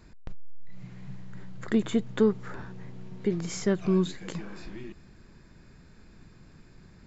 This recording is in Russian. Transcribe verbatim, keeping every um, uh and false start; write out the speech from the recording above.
включить топ пятьдесят музыки